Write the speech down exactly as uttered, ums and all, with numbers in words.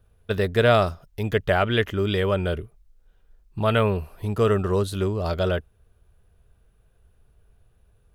వాళ్ళ దగ్గర ఇంక టాబ్లెట్లు లేవన్నారు. మనం ఇంకో రెండు రోజులు ఆగాలట.